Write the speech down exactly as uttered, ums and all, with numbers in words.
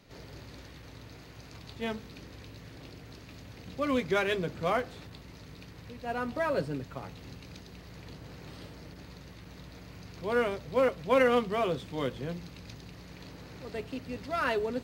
Jim, what do we got in the carts? We got umbrellas in the cart. What are, what are, what are umbrellas for, Jim? Well, they keep you dry when it's